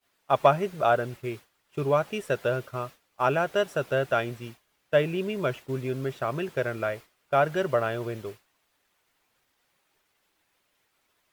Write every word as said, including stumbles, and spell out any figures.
अपाहिज ॿारनि खे शुरूआती सतह खां आलातर सतह ताईं जी तइलीमी मश्ग़ूलियुनि में शामिल करण लाइ कारगर बणायो वेंदो।